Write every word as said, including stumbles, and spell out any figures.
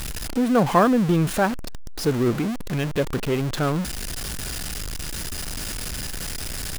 "There's no harm in being fat," said Ruby, in a deprecating tone.